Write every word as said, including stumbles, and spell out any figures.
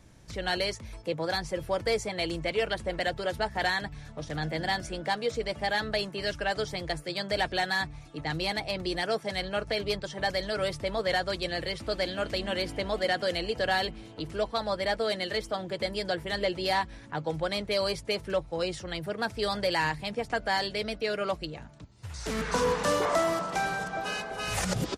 que podrán ser fuertes. En el interior las temperaturas bajarán o se mantendrán sin cambios y dejarán veintidós grados en Castellón de la Plana y también en Vinaroz. En el norte el viento será del noroeste moderado y en el resto del norte y noreste moderado en el litoral y flojo a moderado en el resto, aunque tendiendo al final del día a componente oeste flojo. Es una información de la Agencia Estatal de Meteorología.